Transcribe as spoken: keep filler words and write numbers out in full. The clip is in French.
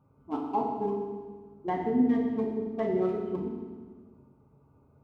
Entre autres, la domination espagnole sur